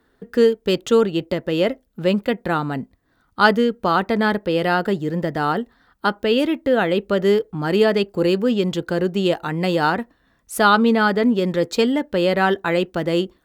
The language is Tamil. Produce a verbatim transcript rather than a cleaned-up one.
க்கு பெற்றோர் இட்ட பெயர் வெங்கட்ராமன். அது பாட்டனார் பெயராக இருந்ததால், அப்பெயரிட்டு அழைப்பது மரியாதைக் குறைவு என்று கருதிய அன்னையார், சாமிநாதன் என்ற செல்லப் பெயரால் அழைப்பதை.